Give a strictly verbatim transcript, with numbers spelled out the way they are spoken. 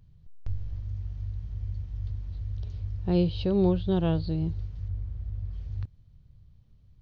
а еще можно разве